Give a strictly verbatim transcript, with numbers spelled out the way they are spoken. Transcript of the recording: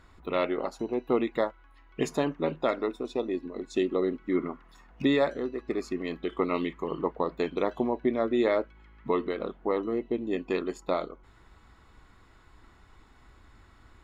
Contrario a su retórica, está implantando el socialismo del siglo veintiuno vía el decrecimiento económico, lo cual tendrá como finalidad volver al pueblo dependiente del Estado.